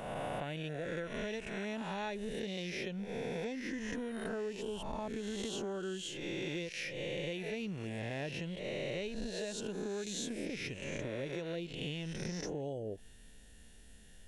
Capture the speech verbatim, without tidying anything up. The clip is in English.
finding their credit ran high with the nation, ventured to encourage those popular disorders which, they vainly imagined, they possessed authority sufficient to regulate and control.